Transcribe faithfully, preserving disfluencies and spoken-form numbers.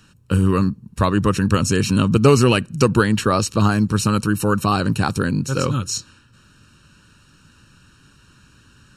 who I'm probably butchering pronunciation of, but those are like the brain trust behind Persona three, four, and five and Catherine. That's so nuts.